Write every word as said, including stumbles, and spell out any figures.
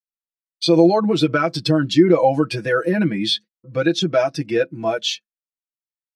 So the Lord was about to turn Judah over to their enemies, but it's about to get much